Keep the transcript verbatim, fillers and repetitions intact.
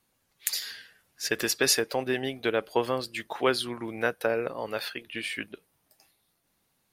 Cette espèce est endémique de la province du KwaZulu-Natal en Afrique du Sud.